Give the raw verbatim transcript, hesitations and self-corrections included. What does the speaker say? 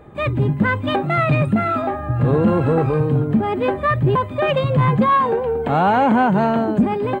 दिखा के तरसाऊं, ओ हो हो, पर कभी पकड़ी न जाऊं, आ हा हा।